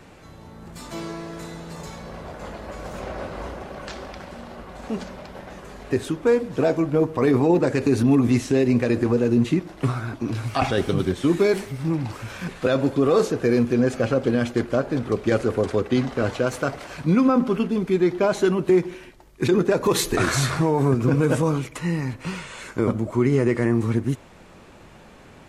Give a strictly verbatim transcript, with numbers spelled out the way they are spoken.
Te superi, dragul meu Prevot, dacă te smulg visări în care te văd adâncit? Așa e că nu te superi? Nu. Prea bucuros să te reîntâlnesc așa pe neașteptate într-o piață forfotind ca aceasta. Nu m-am putut împiedica să nu te, să nu te acostezi. Oh, domnule Voltaire, bucuria de care am vorbit